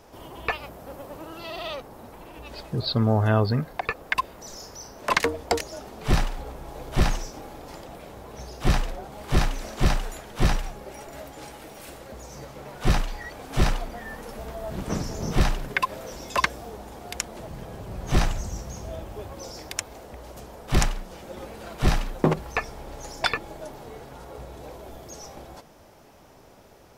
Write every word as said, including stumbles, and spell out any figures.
Here's some more housing.